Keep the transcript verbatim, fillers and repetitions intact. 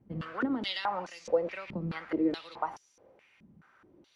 de ninguna manera un reencuentro con mi anterior agrupación.